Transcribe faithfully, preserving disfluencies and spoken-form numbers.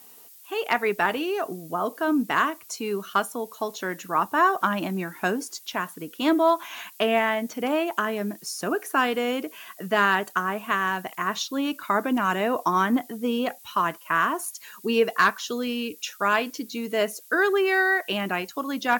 Hey, everybody. Welcome back to Hustle Culture Dropout. I am your host, Chastity Campbell, and today I am so excited that I have Ashley Carbonado on the podcast. We have actually tried to do this earlier, and I totally jacked